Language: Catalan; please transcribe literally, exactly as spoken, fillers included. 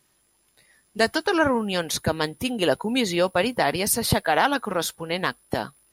De totes les reunions que mantingui la comissió paritària s'aixecarà la corresponent acta.